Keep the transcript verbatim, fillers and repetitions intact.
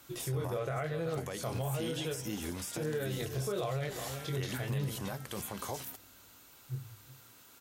体会比较大，而且那个小猫它就是就是也不会老是来这个缠着你。